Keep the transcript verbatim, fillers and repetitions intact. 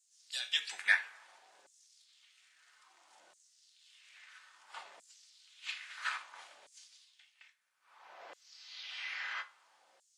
và dân phục Ngài.